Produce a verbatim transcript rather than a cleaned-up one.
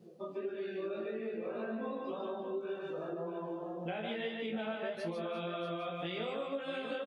La vieille qui m'a perçoit,